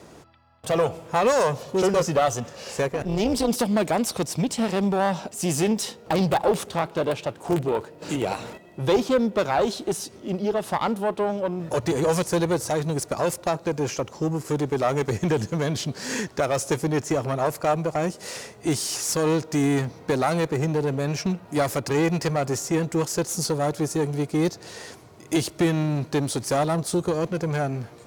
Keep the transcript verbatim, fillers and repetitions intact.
Hallo. Hallo. Schön, dass Sie da sind. Sehr gerne. Nehmen Sie uns doch mal ganz kurz mit, Herr Rembohr. Sie sind ein Beauftragter der Stadt Coburg. Ja. Welchem Bereich ist in Ihrer Verantwortung? Und die offizielle Bezeichnung ist Beauftragter der Stadt Coburg für die Belange behinderter Menschen. Daraus definiert sich auch mein Aufgabenbereich. Ich soll die Belange behinderter Menschen ja vertreten, thematisieren, durchsetzen, soweit wie es irgendwie geht. Ich bin dem Sozialamt zugeordnet, dem Herrn